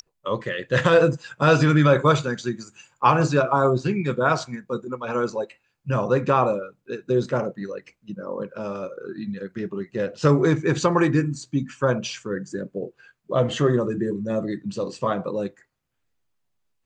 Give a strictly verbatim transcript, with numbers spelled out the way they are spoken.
Okay, that, that was going to be my question actually, because honestly, I, I was thinking of asking it, but then in my head I was like, no, they gotta, there's gotta be like, you know, uh, you know, be able to get. So if if somebody didn't speak French, for example, I'm sure you know they'd be able to navigate themselves fine, but like